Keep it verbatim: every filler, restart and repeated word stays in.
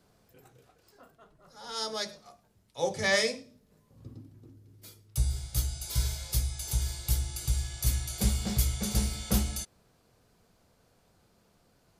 I'm like, okay.